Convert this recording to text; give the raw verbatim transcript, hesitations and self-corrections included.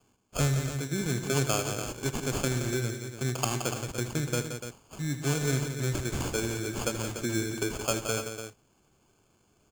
Um, the reason for that is that I live in context. I think that you wasn't meant to say something to this type of